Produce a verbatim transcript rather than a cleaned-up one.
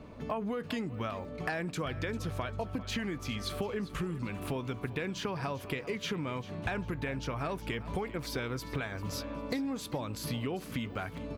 are working well and to identify opportunities for improvement for the Prudential Healthcare H M O and Prudential Healthcare point of service plans in response to your feedback.